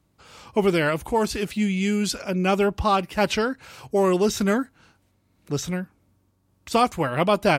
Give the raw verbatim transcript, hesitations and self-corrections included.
over there. Of course, if you use another podcatcher or a listener, listener software, how about that?